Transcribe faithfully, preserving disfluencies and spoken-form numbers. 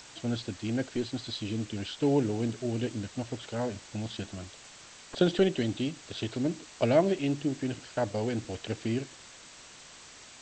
This one is the Dean McPherson's decision to restore law and order in the Knoflokskraal informal settlement. Since twenty twenty, the settlement along the N two twenty-five Bouwe and Potterrivier